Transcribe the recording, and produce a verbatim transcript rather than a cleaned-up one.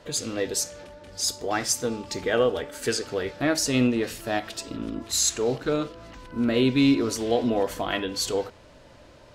and they just splice them together, like physically. I have seen the effect in Stalker. Maybe it was a lot more refined in Stalker.